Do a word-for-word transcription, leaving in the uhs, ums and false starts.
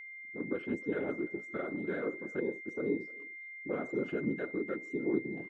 большинстве развитых стран не является непосредственно Советский Союз, браться за шаг не такой, как сегодня.